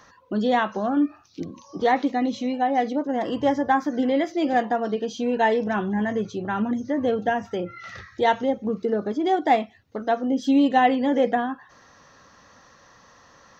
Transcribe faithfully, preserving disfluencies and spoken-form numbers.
म्हणजे आपण त्या ठिकाणी शिवीगाळी अजिबात नाही. इतिहासात असं दिलेलंच नाही ग्रंथामध्ये की शिवीगाळी ब्राह्मणांना द्यायची. ब्राह्मण ही तर देवता असते, ती आपल्या मृत्यू लोकांची देवता आहे. परंतु आपण ती शिवीगाळी न देता